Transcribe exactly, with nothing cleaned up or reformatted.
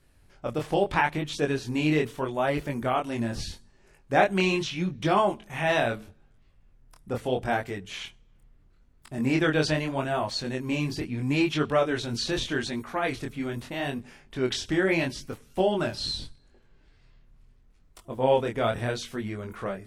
of the full package that is needed for life and godliness, that means you don't have the full package. And neither does anyone else. And it means that you need your brothers and sisters in Christ if you intend to experience the fullness of all that God has for you in Christ.